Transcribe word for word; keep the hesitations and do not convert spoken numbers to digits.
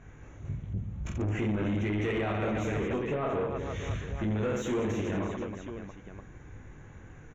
un film di J J Abrams doppiato, film d'azione si chiama